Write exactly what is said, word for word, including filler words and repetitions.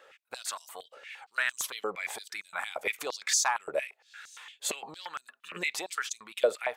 That's awful. Rams favored by fifteen and a half. It feels like Saturday. So Millman, it's interesting because I